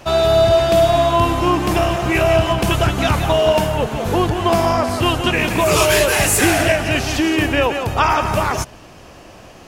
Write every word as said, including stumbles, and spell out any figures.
do campeão daqui a pouco, o nosso tricolor irresistível, a